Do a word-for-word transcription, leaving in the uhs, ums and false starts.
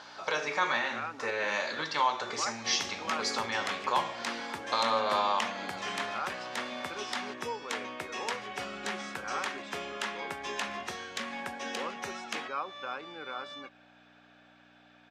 Praticamente l'ultima volta che siamo usciti con questo mio amico uh,